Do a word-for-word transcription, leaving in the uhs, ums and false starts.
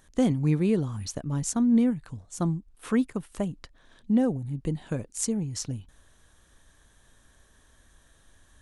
Then we realized that by some miracle, some freak of fate, no one had been hurt seriously.